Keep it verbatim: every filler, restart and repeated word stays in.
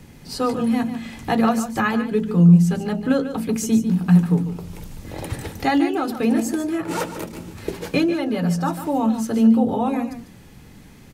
Sålen her er det også dejligt blødt gummi, så den er blød og fleksibel at have på. Der er lynlås på indersiden her. Indvendigt er der stoffor, så det er en god overgang.